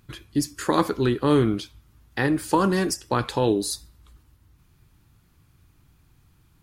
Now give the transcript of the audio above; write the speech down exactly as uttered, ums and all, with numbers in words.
is privately owned and financed by tolls.